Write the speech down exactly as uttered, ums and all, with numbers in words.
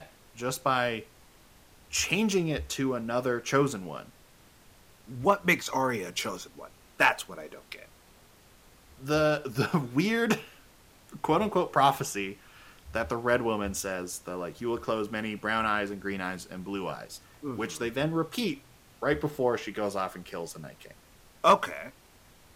just by changing it to another Chosen One. What makes Arya a Chosen One? That's what I don't get. The the weird quote-unquote prophecy that the Red Woman says, that like, you will close many brown eyes and green eyes and blue eyes, mm-hmm. which they then repeat right before she goes off and kills the Night King. Okay.